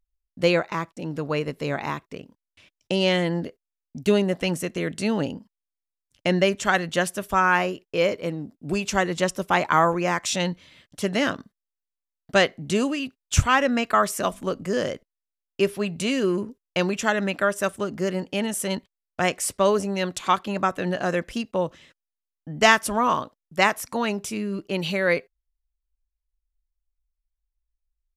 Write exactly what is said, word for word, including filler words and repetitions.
they are acting the way that they are acting and doing the things that they're doing. And they try to justify it, and we try to justify our reaction to them. But do we try to make ourselves look good? If we do, and we try to make ourselves look good and innocent by exposing them, talking about them to other people, that's wrong. That's going to inherit